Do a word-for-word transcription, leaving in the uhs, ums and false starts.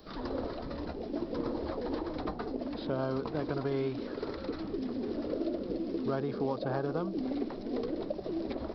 So they're going to be ready for what's ahead of them.